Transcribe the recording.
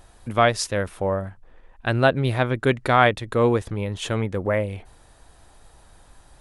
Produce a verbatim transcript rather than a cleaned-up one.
advice, therefore, and let me have a good guide to go with me and show me the way.